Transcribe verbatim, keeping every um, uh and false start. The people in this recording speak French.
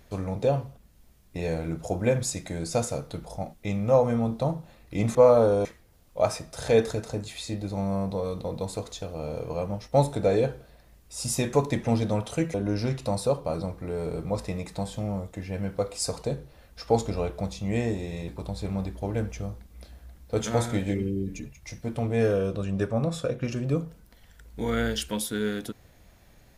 sur le long terme. Et euh, le problème, c'est que ça, ça te prend énormément de temps. Et une fois, euh, ouais, c'est très très très difficile de t'en- d'en d'en- d'en sortir euh, vraiment. Je pense que d'ailleurs, si c'est pas que t'es plongé dans le truc, le jeu qui t'en sort, par exemple, euh, moi c'était une extension euh, que j'aimais pas qui sortait, je pense que j'aurais continué et potentiellement des problèmes, tu vois. Toi, tu penses que Ah, euh, tu, tu peux tomber euh, dans une dépendance avec les jeux vidéo? ouais, je pense. euh,